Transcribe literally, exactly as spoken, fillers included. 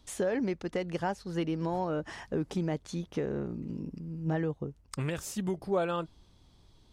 seul, mais peut-être grâce aux éléments euh, climatiques euh, malheureux. Merci beaucoup Alain.